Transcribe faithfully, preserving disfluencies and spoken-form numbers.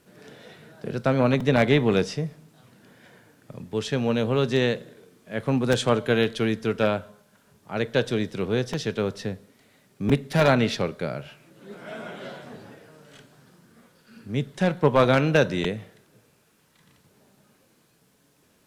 তো এটা তো আমি অনেকদিন আগেই বলেছি। বসে মনে হলো যে এখন বোধহয় সরকারের চরিত্রটা আরেকটা চরিত্র হয়েছে, সেটা হচ্ছে মিথ্যা রানী সরকার। মিথ্যার প্রপাগান্ডা দিয়ে